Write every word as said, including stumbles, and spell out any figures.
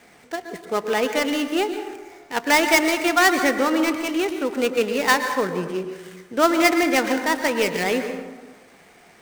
पर इसको अप्लाई कर लीजिए। अप्लाई करने के बाद इसे दो मिनट के लिए सूखने के लिए आप छोड़ दीजिए। दो मिनट में जब हल्का सा ये ड्राई